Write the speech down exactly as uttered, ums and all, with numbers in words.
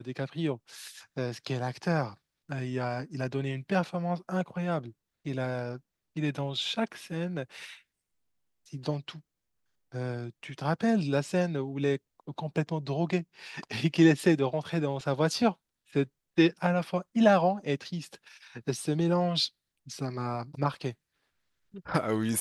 DiCaprio, euh, quel acteur. Euh, il a, il a donné une performance incroyable. Il a, il est dans chaque scène, il est dans tout. Euh, tu te rappelles la scène où il est complètement drogué et qu'il essaie de rentrer dans sa voiture? C'était à la fois hilarant et triste. Ce mélange, ça m'a marqué. Ah oui,